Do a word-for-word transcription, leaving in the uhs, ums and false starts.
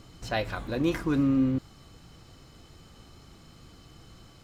ใช่ครับแล้วนี่คุณ